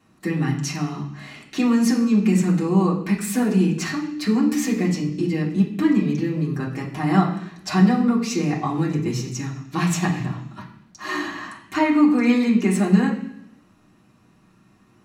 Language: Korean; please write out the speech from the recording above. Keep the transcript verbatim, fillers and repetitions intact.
들 많죠. 김은숙님께서도 백설이 참 좋은 뜻을 가진 이름, 이쁜 이름인 것 같아요. 전영록 씨의 어머니 되시죠? 맞아요. 팔구구일님께서는